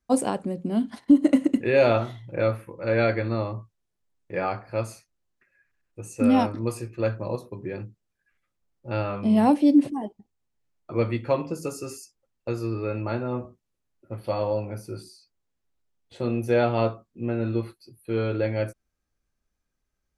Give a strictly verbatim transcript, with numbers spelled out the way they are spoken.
Ausatmet, ne? Ja, ja, f- äh, ja, genau. Ja, krass. Das äh, Ja, muss ich vielleicht mal ausprobieren. ja, Ähm, auf jeden Fall. aber wie kommt es, dass es, also in meiner Erfahrung ist es schon sehr hart, meine Luft für länger als